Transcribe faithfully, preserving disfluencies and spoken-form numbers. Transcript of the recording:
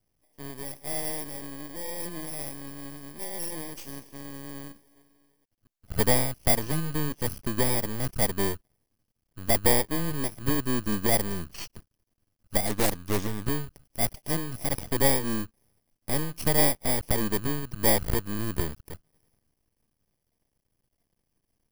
خدا فرزندی سختگوار نکرد و با او معبودی دیگر نیست و اگر جز این بود قطعا هر خدایی آنچه را آفریده بود با خود میبرد.